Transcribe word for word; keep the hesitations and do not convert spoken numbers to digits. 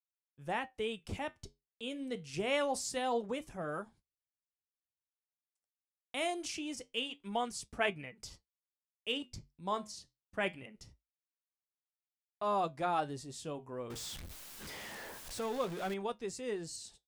that they kept in the jail cell with her, and she's eight months pregnant. Eight months pregnant. Oh, God, this is so gross. So, look, I mean, what this is,